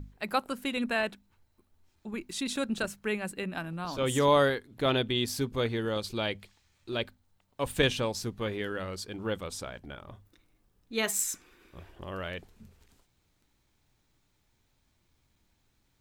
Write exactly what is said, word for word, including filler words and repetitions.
I got the feeling that we she shouldn't just bring us in unannounced. So you're gonna be superheroes, like like official superheroes in Riverside now? Yes. Oh, all right.